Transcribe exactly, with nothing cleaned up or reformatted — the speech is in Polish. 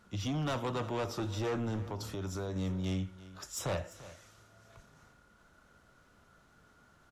Zimna woda była codziennym potwierdzeniem jej „chcę”.